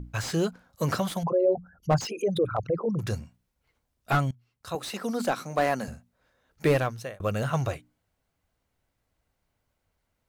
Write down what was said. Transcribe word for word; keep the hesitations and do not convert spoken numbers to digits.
दासो ओंखाम संग्रायाव मासे एन्जर हाबनायखौ नुदों। आं खावसेखौनो जाखांबायानो। बेराम जायाबानो हामबाय।